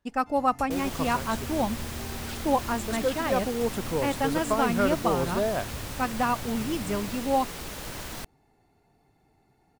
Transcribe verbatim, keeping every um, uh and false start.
Никакого понятия о том, что означает это название бара, когда увидел его